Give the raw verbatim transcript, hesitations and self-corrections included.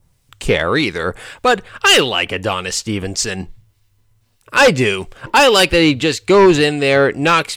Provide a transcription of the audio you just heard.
care either, but I like Adonis Stevenson. I do. I like that he just goes in there, knocks